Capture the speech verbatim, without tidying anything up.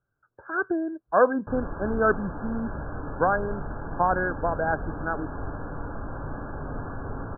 Pop in. Arlington, N E R B C, Brian, Potter, Bob Ashley, not with